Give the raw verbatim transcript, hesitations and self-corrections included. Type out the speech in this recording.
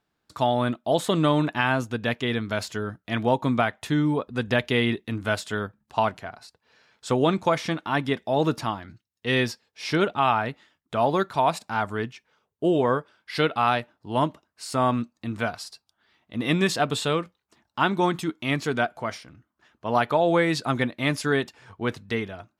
Colin, also known as The Decade Investor, and welcome back to the Decade Investor podcast. So one question I get all the time is, should I dollar cost average or should I lump sum invest? And in this episode, I'm going to answer that question. But like always, I'm going to answer it with data.